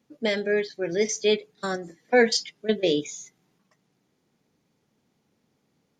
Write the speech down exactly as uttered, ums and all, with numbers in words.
members were listed on the first release.